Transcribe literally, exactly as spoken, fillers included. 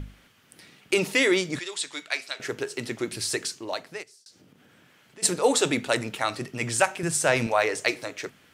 In theory, you could also group eighth note triplets into groups of six like this. This would also be played and counted in exactly the same way as eighth note triplets.